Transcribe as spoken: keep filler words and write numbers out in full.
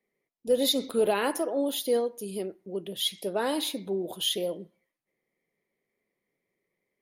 Der is in kurator oansteld dy't him oer de sitewaasje bûge sil.